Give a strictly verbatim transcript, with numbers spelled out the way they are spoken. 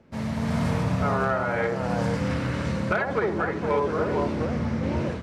All right. It's actually pretty close range.